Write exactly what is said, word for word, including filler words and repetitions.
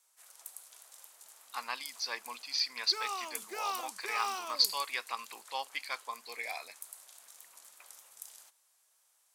Analizza i moltissimi aspetti dell'uomo creando una storia tanto utopica quanto reale.